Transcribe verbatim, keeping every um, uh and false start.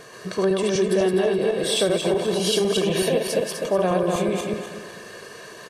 Pourrais-tu jeter un œil sur la proposition que j'ai faite pour la revue ?